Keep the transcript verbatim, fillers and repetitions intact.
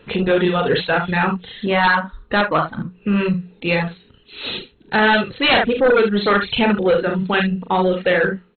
can go do other stuff now. Yeah, God bless him. Mm, yes. Um, so yeah, people would resort to cannibalism when all of their